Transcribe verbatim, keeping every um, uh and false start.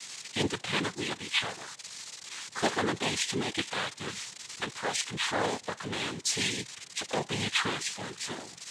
In the previous chapter, Cooper wants to make it happen and press control of Command T to open the transfer zone.